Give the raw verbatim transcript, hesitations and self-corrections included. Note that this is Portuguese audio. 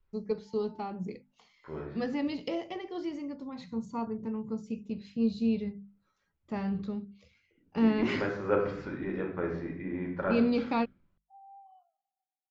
do que a pessoa está a dizer. Pois. Mas é, mesmo, é, é naqueles dias em que eu estou mais cansada, então não consigo tipo, fingir tanto. E, uh, e começas a perceber, e, e, e, e, e a minha cara